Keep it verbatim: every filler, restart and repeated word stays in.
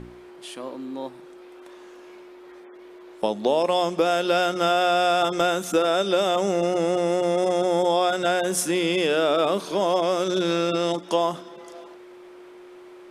إن شاء الله. وضرب لنا مثلا ونسي خلقه